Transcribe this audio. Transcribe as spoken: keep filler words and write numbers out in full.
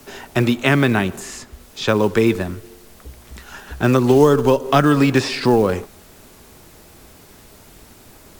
and the Ammonites shall obey them. And the Lord will utterly destroy